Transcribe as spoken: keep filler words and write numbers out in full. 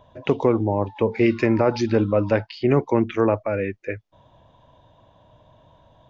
letto col morto e i tendaggi del baldacchino contro la parete.